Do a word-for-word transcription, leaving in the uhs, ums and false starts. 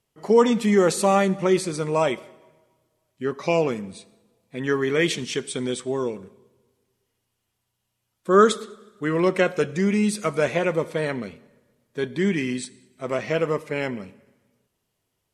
according to your assigned places in life, your callings, and your relationships in this world. First, we will look at the duties of the head of a family. The duties of a head of a family.